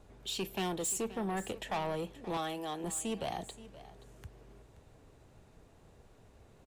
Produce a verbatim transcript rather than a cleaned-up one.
She found a supermarket trolley lying on the seabed.